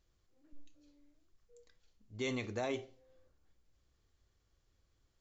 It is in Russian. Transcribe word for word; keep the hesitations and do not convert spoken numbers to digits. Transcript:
денег дай